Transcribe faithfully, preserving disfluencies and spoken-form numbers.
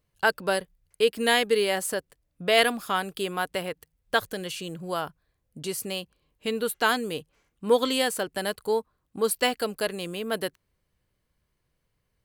اکبر ایک نائب ریاست بیرم خان کے ماتحت تخت نشین ہوا جس نے ہندوستان میں مغلیہ سلطنت کو مستحکم کرنے میں مدد